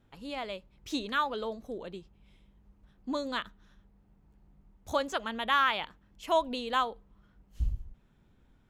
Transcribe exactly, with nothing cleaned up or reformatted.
เฮียเลยผีเน่ากับโลงผุอะดิมึงอะพ้นจากมันมาได้อะโชคดีเล่า